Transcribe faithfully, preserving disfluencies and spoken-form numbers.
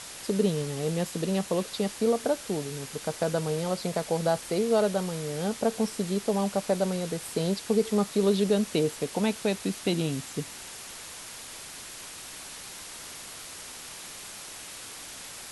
Sobrinha, né? Aí minha sobrinha falou que tinha fila para tudo, né? Pro café da manhã ela tinha que acordar às seis horas da manhã para conseguir tomar um café da manhã decente, porque tinha uma fila gigantesca. Como é que foi a tua experiência?